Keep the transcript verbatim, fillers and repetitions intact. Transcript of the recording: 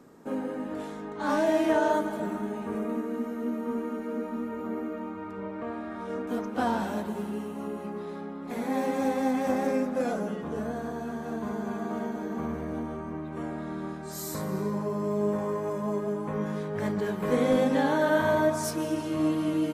I offer you the body and the blood, soul and divinity.